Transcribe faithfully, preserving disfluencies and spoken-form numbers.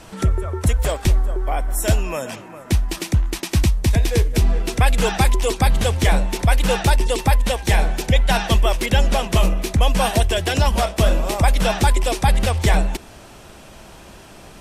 TikTok, Batman. Back it up, back it up, back it up, gal. Back it up, back it up, back it up, gal. Make that bumper, be dang bum bum. Bumper hotter than a hot bun. Back it up, back it up, back it up, gal.